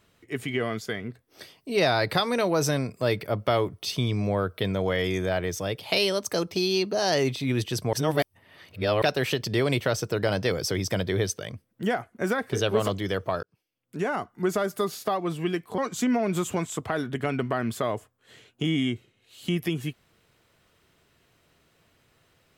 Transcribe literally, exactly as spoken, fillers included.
if you get what I'm saying. Yeah, Kamino wasn't like about teamwork in the way that is like, hey, let's go team. Uh, he was just more, you know, got their shit to do and he trusts that they're going to do it. So he's going to do his thing. Yeah, exactly. Because everyone will do their part. Yeah, which I just thought was really cool. Simon just wants to pilot the Gundam by himself. He he thinks he